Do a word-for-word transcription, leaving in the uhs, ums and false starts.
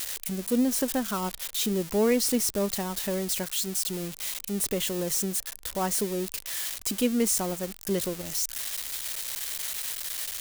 In the goodness of her heart, she laboriously spelt out her instructions to me in special lessons twice a week to give Miss Sullivan a little rest.